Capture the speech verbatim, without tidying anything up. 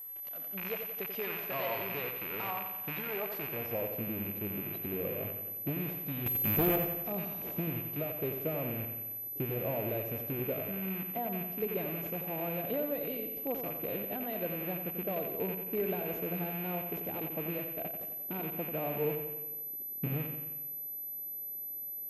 Jättekul för dig. Ja, det är kul. Ja. Men du har ju också en sak som du inte trodde du skulle göra. Du måste ju båt cykla dig fram till en avlägsen stuga. Mm, äntligen så har jag, jag har två saker. En är det du berättat idag och det är att lära sig det här nautiska alfabetet. Alfa Bravo. Mm.